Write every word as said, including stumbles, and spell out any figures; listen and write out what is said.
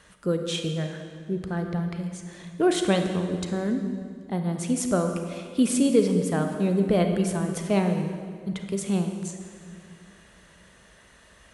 Good cheer, replied Dantes. Your strength will return. And as he spoke, he seated himself near the bed beside Faria, and took his hands.